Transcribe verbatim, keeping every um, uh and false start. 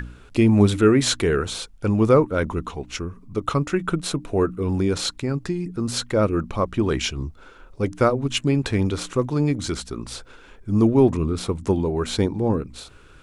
Game was very scarce, and without agriculture, the country could support only a scanty and scattered population, like that which maintained a struggling existence in the wilderness of the lower Saint Lawrence.